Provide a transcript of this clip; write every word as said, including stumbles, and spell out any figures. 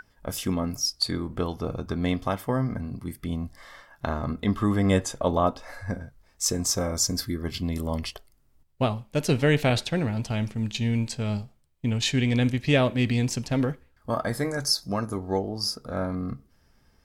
a few months to build the, the main platform, and we've been um, improving it a lot since uh, since we originally launched. Wow, that's a very fast turnaround time from June to, you know, shooting an M V P out maybe in September. Well, I think that's one of the roles um,